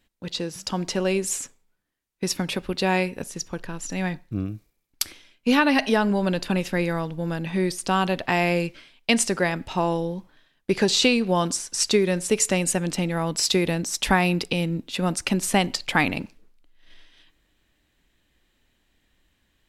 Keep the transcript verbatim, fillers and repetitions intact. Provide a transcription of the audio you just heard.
which is Tom Tilley's, who's from Triple J. That's his podcast anyway. Mm. He had a young woman, a twenty-three-year-old woman, who started a Instagram poll because she wants students, sixteen, seventeen-year-old students trained in, she wants consent training.